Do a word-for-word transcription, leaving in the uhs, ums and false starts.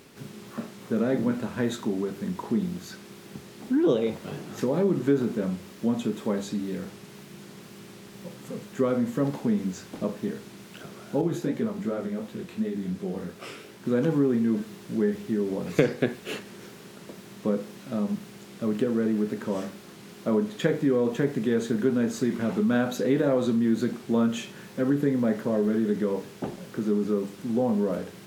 that I went to high school with in Queens. Really? So I would visit them once or twice a year, driving from Queens up here. Always thinking I'm driving up to the Canadian border, because I never really knew where here was. But um, I would get ready with the car. I would check the oil, check the gas, get a good night's sleep, have the maps, eight hours of music, lunch, everything in my car ready to go, because it was a long ride.